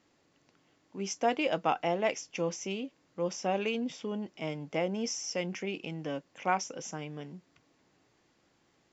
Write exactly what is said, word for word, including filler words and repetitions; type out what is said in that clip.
we studied about Alex Josey Rosaline Soon and Denis Santry in the class assignment